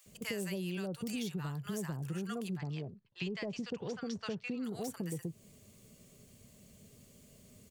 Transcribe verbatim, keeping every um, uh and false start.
Te zajilo tudi živahno zadružno gibanje. Leta tisoč osemsto štiriinosemdeset